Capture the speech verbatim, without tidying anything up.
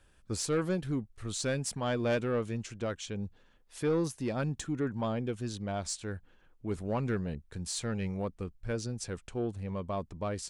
The servant who presents my letter of introduction fills the untutored mind of his master with wonderment concerning what the peasants have told him about the bicycle.